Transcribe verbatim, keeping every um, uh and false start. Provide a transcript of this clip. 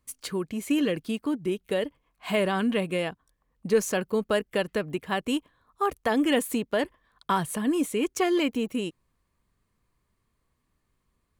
اس چھوٹی سی لڑکی کو دیکھ کر حیران رہ گیا جو سڑکوں پر کرتب دکھاتی اور تنگ رسی پر آسانی سے چل لیتی تھی۔